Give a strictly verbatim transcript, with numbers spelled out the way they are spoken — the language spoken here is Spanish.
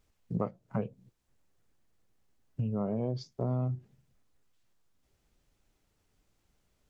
Va, ahí. Y va esta.